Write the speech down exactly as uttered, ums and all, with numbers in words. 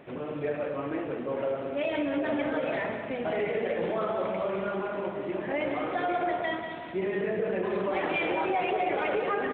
Uno lo envía personalmente en todo caso. Sí, no está viendo ya. Sí. Así que te acomoda, por favor, y una buena posición. A ver, ¿dónde está? Tiene el centro de